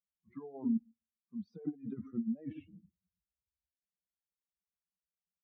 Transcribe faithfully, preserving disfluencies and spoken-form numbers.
drawn from so many different nations.